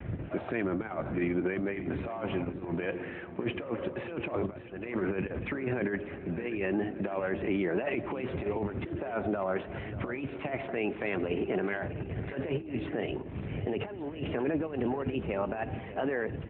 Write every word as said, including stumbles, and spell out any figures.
the same amount. They may massage it a little bit. We're still, still talking about in the neighborhood of three hundred billion dollars a year. That equates to over two thousand dollars for each tax-paying family in America. So it's a huge thing. In the coming weeks, I'm going to go into more detail about other